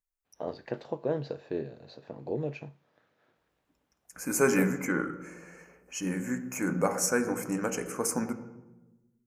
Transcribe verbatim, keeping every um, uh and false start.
Ah, c'est quatre trois quand même, ça fait, ça fait un gros match, hein. C'est ça, j'ai vu que j'ai vu que le Barça, ils ont fini le match avec soixante-deux